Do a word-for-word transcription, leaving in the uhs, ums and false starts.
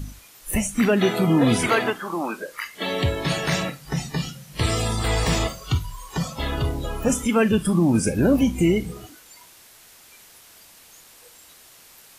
Festival de Toulouse. Festival de Toulouse. Festival de Toulouse, l'invité